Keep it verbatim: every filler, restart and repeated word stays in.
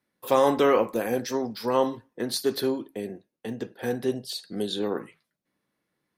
Founder of the Andrew Drum Institute in Independence, Missouri.